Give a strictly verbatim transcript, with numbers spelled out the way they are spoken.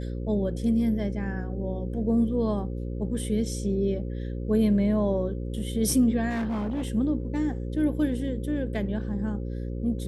哦，我天天在家，我不工作，我不学习，我也没有就是兴趣爱好，就是什么都不干，就是或者是就是感觉好像。